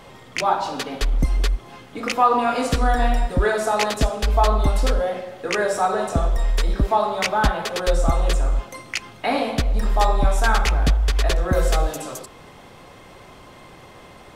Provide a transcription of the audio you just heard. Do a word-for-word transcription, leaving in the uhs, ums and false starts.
Watch me dance. You can follow me on Instagram at The Real Silento. You can follow me on Twitter at The Real Silento. And you can follow me on Vine at The Real Silento. And you can follow me on SoundCloud at The Real Silento.